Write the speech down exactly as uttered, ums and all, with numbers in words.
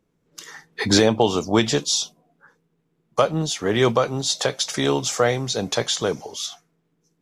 Examples of widgets: buttons, radio buttons, text fields, frames, and text labels.